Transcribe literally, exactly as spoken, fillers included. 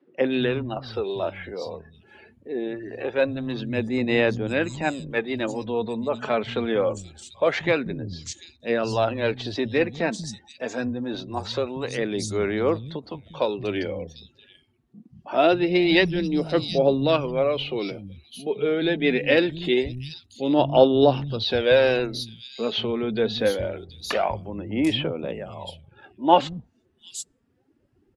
Elleri nasırlaşıyor. Eee, Efendimiz Medine'ye dönerken Medine hududunda karşılıyor. "Hoş geldiniz, ey Allah'ın elçisi." derken Efendimiz nasırlı eli görüyor, tutup kaldırıyor. "Hâzihi yedun yuhibbuhullah ve rasûlüh." Bu öyle bir el ki bunu Allah da sever, Resulü de sever. Ya bunu iyi söyle ya. Nasıl